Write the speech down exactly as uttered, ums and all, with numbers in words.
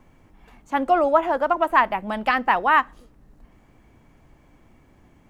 ฉันก็รู้ว่าเธอก็ต้องประสาทแดกเหมือนกันแต่ว่า